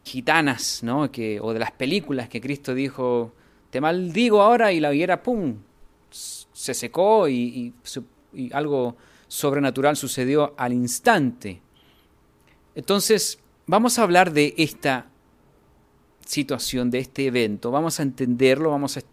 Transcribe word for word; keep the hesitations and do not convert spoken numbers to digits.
gitanas, ¿no? Que, o de las películas que Cristo dijo, te maldigo ahora, y la higuera, ¡pum!, se secó y, y, y algo sobrenatural sucedió al instante. Entonces, vamos a hablar de esta situación, de este evento, vamos a entenderlo, vamos a